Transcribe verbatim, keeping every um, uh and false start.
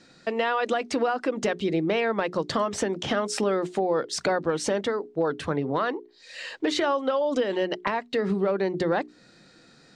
And now I'd like to welcome Deputy Mayor Michael Thompson, Councillor for Scarborough Centre, Ward twenty-one, Michelle Nolden, an actor who wrote and directed